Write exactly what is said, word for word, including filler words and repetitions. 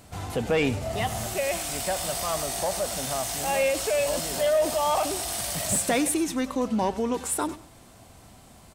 To be. Yep. Okay. You're cutting the farmer's profits in half. Oh yeah, true. They're all gone. Stacey's record mob will look some